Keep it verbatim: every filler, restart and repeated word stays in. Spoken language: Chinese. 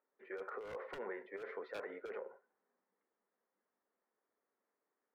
蕨科凤尾蕨属下的一个种。